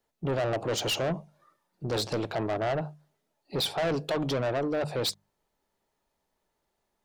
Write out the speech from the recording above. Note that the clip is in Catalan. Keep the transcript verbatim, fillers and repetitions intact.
Durant la processó, des del campanar, es fa el toc general de festa.